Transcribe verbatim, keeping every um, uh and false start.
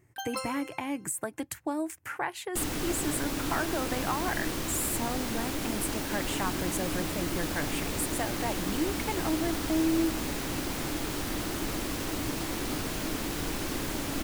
They bag eggs like the twelve precious pieces of cargo they are. So let Instacart shoppers overthink your groceries so that you can overthink